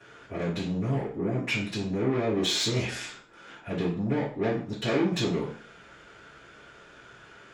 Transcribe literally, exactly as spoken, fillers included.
but I did not want them to know I was safe. I did not want the town to know.